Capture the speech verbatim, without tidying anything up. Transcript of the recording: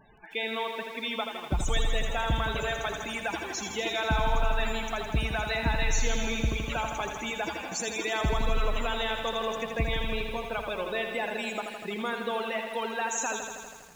Que no te escriba, la suerte está mal repartida. Si llega la hora de mi partida, dejaré cien mil pistas partidas. Seguiré aguándole los planes a todos los que estén en mi contra, pero desde arriba, rimándoles con la sal.